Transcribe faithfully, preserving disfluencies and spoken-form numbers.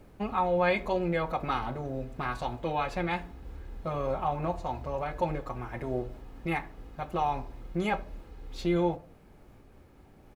ต้องเอาไว้กรงเดียวกับหมาดูหมาสองตัวใช่ไหมเออเอานกสองตัวไว้กรงเดียวกับหมาดูเนี่ยรับรองเงียบชิล